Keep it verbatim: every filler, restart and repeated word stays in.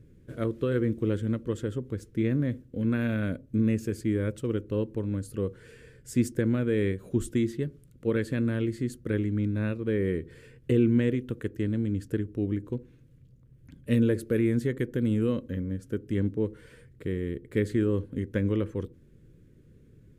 auto de vinculación a proceso pues tiene una necesidad, sobre todo por nuestro sistema de justicia, por ese análisis preliminar de el mérito que tiene el Ministerio Público. En la experiencia que he tenido en este tiempo que, que he sido y tengo la fortuna